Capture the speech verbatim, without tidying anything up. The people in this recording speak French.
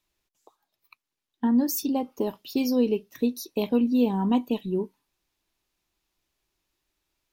Un oscillateur piézoélectrique est relié à un matériau.